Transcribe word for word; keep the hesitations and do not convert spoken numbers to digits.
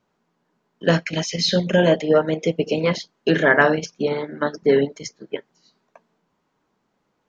Las clases son relativamente pequeñas y rara vez tienen más de veinte estudiantes.